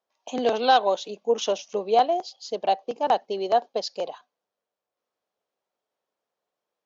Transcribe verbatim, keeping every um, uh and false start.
En los lagos y cursos fluviales se practica la actividad pesquera.